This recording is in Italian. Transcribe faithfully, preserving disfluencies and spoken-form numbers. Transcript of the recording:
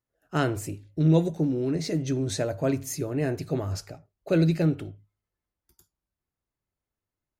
Anzi, un nuovo comune si aggiunse alla coalizione anti-comasca, quello di Cantù.